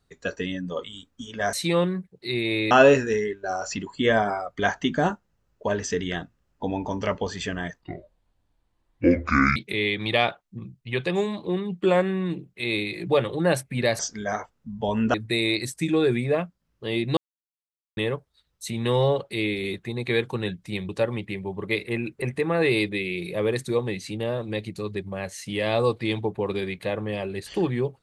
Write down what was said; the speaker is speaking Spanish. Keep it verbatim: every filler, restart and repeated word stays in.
que estás teniendo y, y la acción eh, desde la cirugía plástica, ¿cuáles serían? Como en contraposición a esto. Ok. Eh, mira, yo tengo un, un plan, eh, bueno, una aspiración La bondad. de estilo de vida, eh, no dinero, sino eh, tiene que ver con el tiempo, disfrutar mi tiempo, porque el, el tema de, de haber estudiado medicina me ha quitado demasiado tiempo por dedicarme al estudio.